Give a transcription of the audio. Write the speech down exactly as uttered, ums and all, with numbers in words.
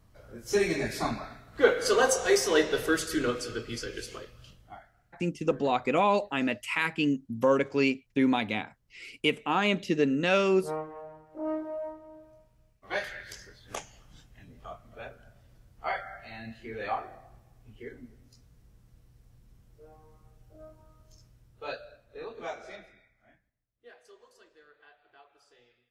It's sitting in there somewhere. Good. So let's isolate the first two notes of the piece I just played. All right. To the block at all, I'm attacking vertically through my gap. If I am to the nose, okay. And we talked about it. All right, and here they are. You hear them. But they look about the same.